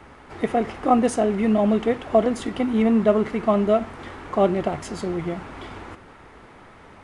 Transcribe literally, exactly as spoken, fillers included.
If I click on this, I'll view normal to it, or else you can even double click on the coordinate axis over here.